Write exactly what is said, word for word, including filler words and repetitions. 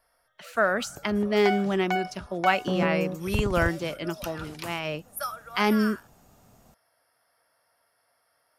first, and then when I moved to Hawaii, I relearned it in a whole new way. And